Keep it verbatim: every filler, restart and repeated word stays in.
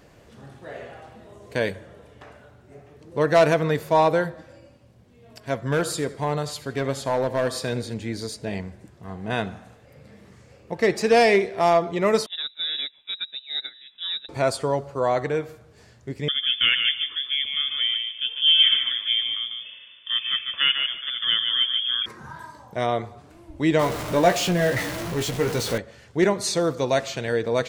Okay. Lord God, Heavenly Father, have mercy upon us. Forgive us all of our sins in Jesus' name. Amen. Okay, today, um, you notice pastoral prerogative. We can. Um, we don't. The lectionary. We should put it this way: we don't serve the lectionary. The lectionary.